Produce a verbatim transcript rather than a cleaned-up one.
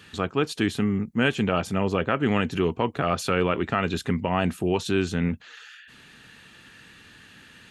was like, let's do some merchandise. And I was like, I've been wanting to do a podcast. So like we kind of just combined forces and